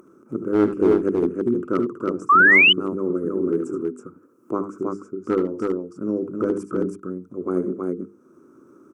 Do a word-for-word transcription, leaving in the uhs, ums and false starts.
Apparently it had been heading up across the mountain no way away to its boxes, boxes, barrels, barrels, an old bread spring, a wagon, wagon.